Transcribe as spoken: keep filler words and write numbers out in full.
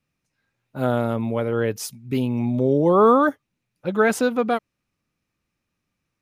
Um, whether it's being more aggressive about